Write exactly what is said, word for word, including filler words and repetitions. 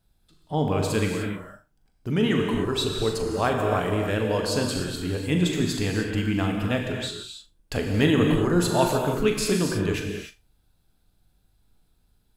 almost anywhere. The Mini Recorder supports a wide variety of analog sensors via industry-standard D B nine connectors. Titan Mini Recorders offer complete signal conditioning.